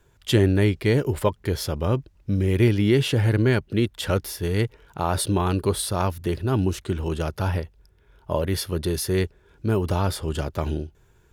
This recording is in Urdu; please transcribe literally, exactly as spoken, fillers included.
چنئی کے افق کے سبب میرے لیے شہر میں اپنی چھت سے آسمان کو صاف دیکھنا مشکل ہو جاتا ہے اور اس وجہ سے میں اداس ہو جاتا ہوں۔